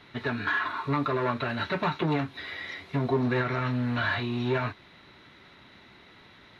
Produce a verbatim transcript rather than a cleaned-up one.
näitä lankalauantaina tapahtumia jonkun verran ja